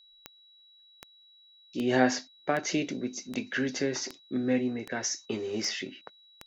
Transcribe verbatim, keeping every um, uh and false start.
He has partied with the greatest merrymakers in history.